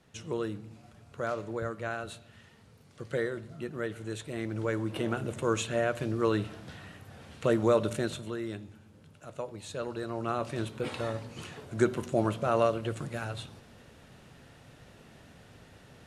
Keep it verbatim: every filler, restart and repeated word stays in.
Just really proud of the way our guys prepared, getting ready for this game, and the way we came out in the first half and really played well defensively. And I thought we settled in on offense, but uh, a good performance by a lot of different guys.